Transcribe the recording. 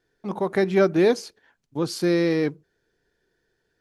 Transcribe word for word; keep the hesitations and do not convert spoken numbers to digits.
qualquer dia desse, você